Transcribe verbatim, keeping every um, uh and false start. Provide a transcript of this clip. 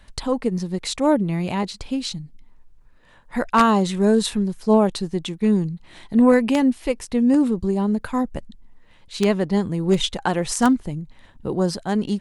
tokens of extraordinary agitation. Her eyes rose from the floor to the dragoon, and were again fixed immovably on the carpet. She evidently wished to utter something, but was unequal